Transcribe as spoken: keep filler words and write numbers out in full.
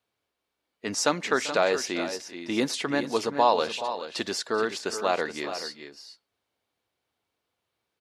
In some church in some dioceses, dioceses, the instrument, the instrument was abolished, was abolished to discourage, to discourage this latter, this latter use. use.